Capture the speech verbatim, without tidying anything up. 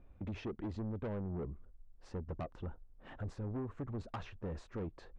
"Bishop is in the dining room," said the butler, and Sir Wilfrid was ushered there straight.